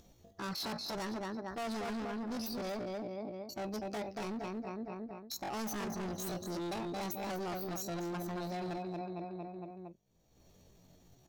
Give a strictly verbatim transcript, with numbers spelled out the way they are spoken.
ahşap sıra, kocaman bir sürü işte dikdörtgen, işte on santim yüksekliğinde biraz kalın olması istedim masanın üzerinde.